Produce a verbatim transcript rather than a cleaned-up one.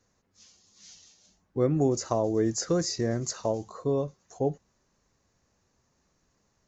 纹母草为车前草科婆婆